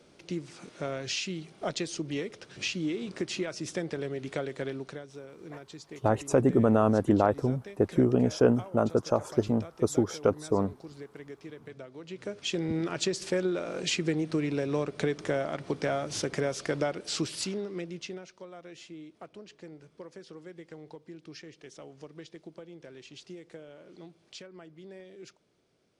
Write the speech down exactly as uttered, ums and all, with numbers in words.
și acest subiect și ei, cât și asistentele medicale care lucrează în aceste. Gleichzeitig übernahm er die Leitung der Thüringischen Landwirtschaftlichen Versuchsstation. Și în acest fel și veniturile lor cred că ar putea să crească, dar susțin medicina școlară și atunci când profesorul vede că un copil tușește sau vorbește cu părintele și știe că nu, cel mai bine